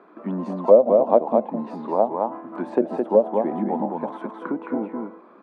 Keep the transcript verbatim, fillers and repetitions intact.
Une histoire, on raconte une histoire, de cette histoire tu es libre d'en faire ce que tu veux.